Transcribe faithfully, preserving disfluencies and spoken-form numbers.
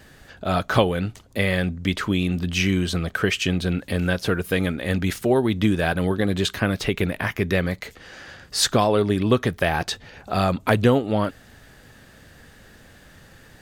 uh, Cohen and between the Jews and the Christians and, and that sort of thing. And, and before we do that, and we're going to just kind of take an academic, scholarly look at that, um, I don't want